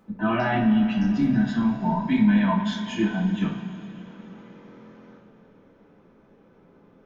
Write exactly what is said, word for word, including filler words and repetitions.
德莱尼平静的生活并没有持续很久。